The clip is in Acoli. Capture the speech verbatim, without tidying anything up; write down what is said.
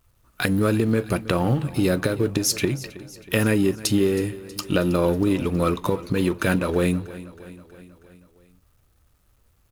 Anywali me Patong i Agago District en aye tye lalo wi lungol kop me Uganda weng.